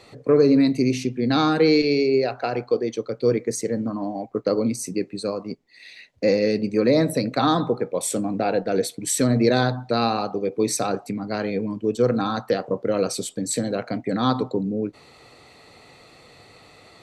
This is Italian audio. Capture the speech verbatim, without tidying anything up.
provvedimenti disciplinari a carico dei giocatori che si rendono protagonisti di episodi eh, di violenza in campo, che possono andare dall'espulsione diretta, dove poi salti magari una o due giornate, a proprio alla sospensione dal campionato con multe